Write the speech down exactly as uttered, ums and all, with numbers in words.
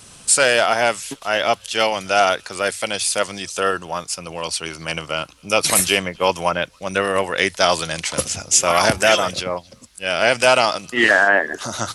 Say I have I upped Joe on that because I finished seventy-third once in the World Series main event. That's when Jamie Gold won it when there were over eight thousand entrants. So wow, I have that really? on Joe. Yeah, I have that on. Yeah.